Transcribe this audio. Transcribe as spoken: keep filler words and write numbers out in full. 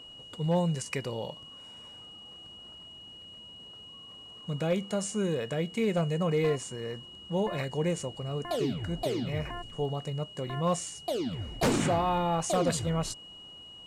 と思うんですけど、大多数、大定団でのレースを、えー、ごレース行っていくというね、フォーマットになっております。さあ、スタートしてきました。